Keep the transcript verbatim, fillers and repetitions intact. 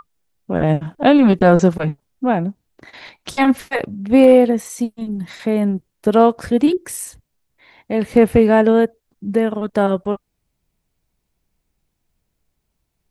Bueno, el invitado se fue. Bueno, ¿quién fue Vercingetorix, el jefe galo de- derrotado por